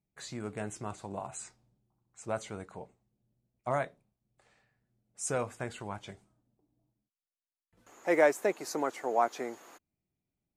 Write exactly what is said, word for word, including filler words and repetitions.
you against muscle loss. So that's really cool. All right. So thanks for watching. Hey guys, thank you so much for watching.